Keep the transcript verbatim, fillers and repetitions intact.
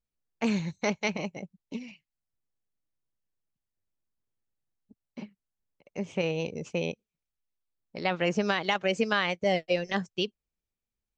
Sí, sí. La próxima, la próxima vez te doy unos tips